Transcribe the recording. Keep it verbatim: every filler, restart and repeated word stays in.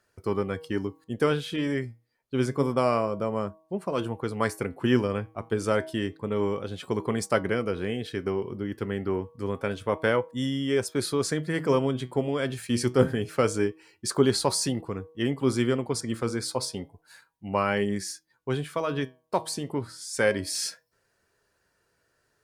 toda naquilo. Então a gente... De vez em quando dá, dá uma... Vamos falar de uma coisa mais tranquila, né? Apesar que quando a gente colocou no Instagram da gente do, do, e também do, do Lanterna de Papel, e as pessoas sempre reclamam de como é difícil também fazer, escolher só cinco, né? Eu, inclusive, eu não consegui fazer só cinco. Mas hoje a gente fala de top cinco séries.